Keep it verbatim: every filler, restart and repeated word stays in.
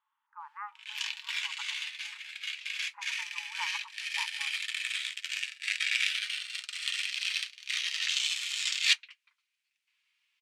ก่อนหน้านี้ไม่เคยทำตัวปกติใครจะไปรู้ล่ะว่าเขาคิดแบบนั้น